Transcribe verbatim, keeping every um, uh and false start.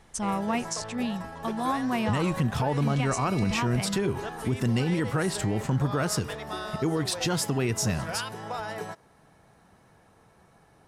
Saw a white stream a long way off. Now you can call them on your auto insurance too with the Name Your Price tool from Progressive. It works just the way it sounds.